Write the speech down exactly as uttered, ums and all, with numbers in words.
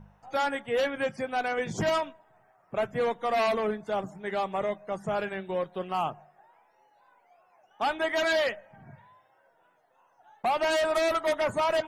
రాష్ట్రానికి ఏమి తెచ్చిందనే విషయం ప్రతి ఒక్కరూ ఆలోచించాల్సిందిగా మరొక్కసారి నేను కోరుతున్నా. అందుకని పదహైదు రోజులకు ఒకసారి